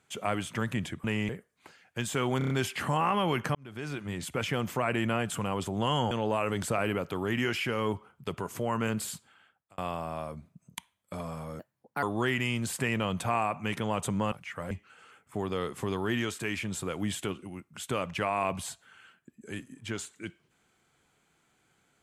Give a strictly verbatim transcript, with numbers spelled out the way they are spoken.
I was drinking too many. And so when this trauma would come to visit me, especially on Friday nights when I was alone, and a lot of anxiety about the radio show, the performance, uh, uh, our ratings, staying on top, making lots of money, right? For the for the radio station, so that we still we still have jobs. It just it,